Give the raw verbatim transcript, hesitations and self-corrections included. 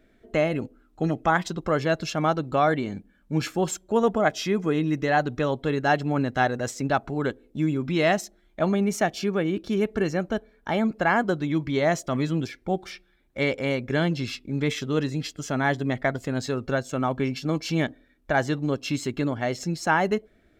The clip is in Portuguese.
Ethereum como parte do projeto chamado Guardian, um esforço colaborativo aí, liderado pela autoridade monetária da Singapura e o U B S. É uma iniciativa aí que representa a entrada do U B S, talvez um dos poucos é, é, grandes investidores institucionais do mercado financeiro tradicional que a gente não tinha trazido notícia aqui no Hedge Insider.